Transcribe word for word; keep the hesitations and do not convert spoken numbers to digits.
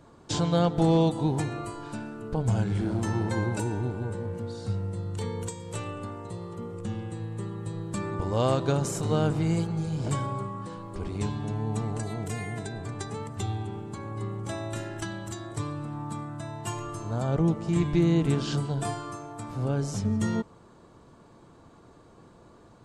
На Богу помолюсь. Благословения приму. На руки бережно возьму.